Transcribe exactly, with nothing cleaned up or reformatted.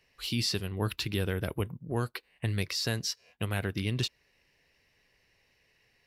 cohesive and work together, that would work and make sense no matter the industry.